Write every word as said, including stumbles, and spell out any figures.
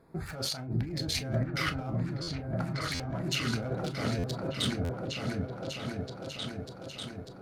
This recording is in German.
Versank dieses Jahr im Schlamm, das Jahr im Schlamm, gehört dazu.